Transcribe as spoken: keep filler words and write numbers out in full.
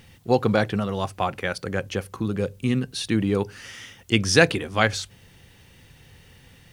Welcome back to another Loft Podcast. I got Jeff Kuliga in studio, Executive Vice